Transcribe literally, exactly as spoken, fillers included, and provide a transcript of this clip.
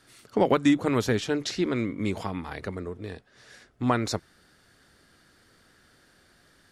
เขาบอกว่า deep conversation ที่มันมีความหมายกับมนุษย์เนี่ยมัน